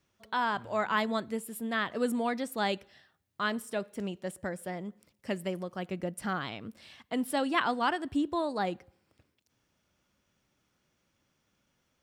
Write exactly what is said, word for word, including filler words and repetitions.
up or I want this, this, and that. It was more just like, I'm stoked to meet this person because they look like a good time. And so, yeah, a lot of the people like